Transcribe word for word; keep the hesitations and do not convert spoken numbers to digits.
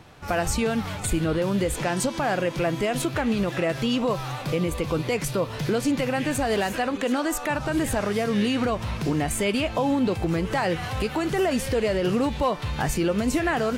Preparación, sino de un descanso para replantear su camino creativo. En este contexto, los integrantes adelantaron que no descartan desarrollar un libro, una serie o un documental que cuente la historia del grupo. Así lo mencionaron